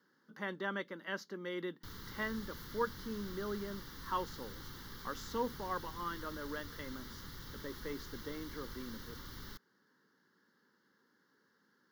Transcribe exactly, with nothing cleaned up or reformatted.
The pandemic, an estimated ten to fourteen million households are so far behind on their rent payments that they face the danger of being evicted.